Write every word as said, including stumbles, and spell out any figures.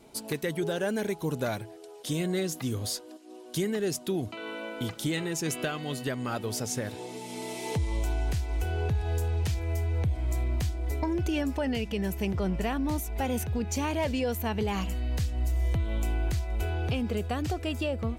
que te ayudarán a recordar quién es Dios, quién eres tú y quiénes estamos llamados a ser. Un tiempo en el que nos encontramos para escuchar a Dios hablar. Entre tanto que llego,